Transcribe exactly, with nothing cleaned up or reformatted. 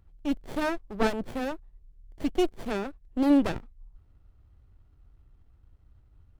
इच्छा, वांछा, चिकित्सा, निंदा.